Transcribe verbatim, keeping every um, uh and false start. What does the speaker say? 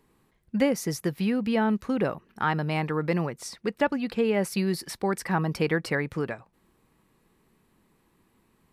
This is The View Beyond Pluto. I'm Amanda Rabinowitz with W K S U's sports commentator Terry Pluto.